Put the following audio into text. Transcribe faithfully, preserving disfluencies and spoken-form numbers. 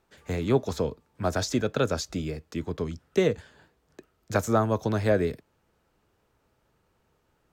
えー、ようこそ、まあ、ザシティだったらザシティへっていうことを言って、雑談はこの部屋で